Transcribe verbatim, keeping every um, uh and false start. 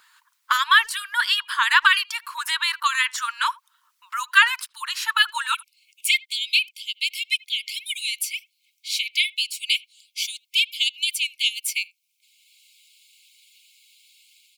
আমার জন্য এই ভাড়া বাড়িটা খুঁজে বের করার জন্য ব্রোকারেজ পরিষেবাগুলোর যে দামের ধাপে ধাপে কাঠামো রয়েছে সেটার পিছনে সত্যি ভাবনা চিন্তা আছে।